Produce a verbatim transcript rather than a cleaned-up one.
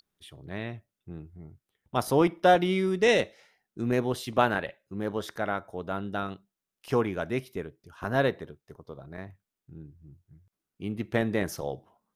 でしょうね。うんうん。まあそういった理由で、梅干し離れ、梅干しからこうだんだん距離ができてるっていう、離れてるってことだね。うんうんうん。インディペンデンスオブ